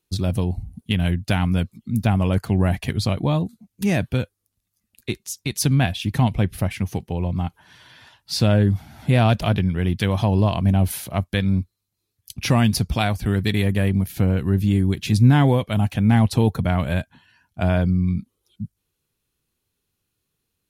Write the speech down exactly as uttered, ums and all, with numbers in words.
level, you know, down the down the local rec. It was like, well, yeah, but it's it's a mess. You can't play professional football on that. So yeah, I, I didn't really do a whole lot. I mean, I've I've been trying to plow through a video game with for review, which is now up, and I can now talk about it. Um,